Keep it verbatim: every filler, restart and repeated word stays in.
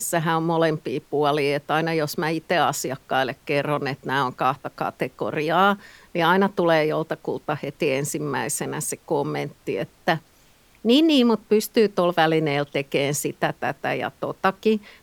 Sehän on molempia puolia, että aina jos mä itse asiakkaille kerron, että nämä on kahta kategoriaa, niin aina tulee joltakulta heti ensimmäisenä se kommentti, että niin, niin, mutta pystyy tuolla välineellä tekemään sitä, tätä ja totakin.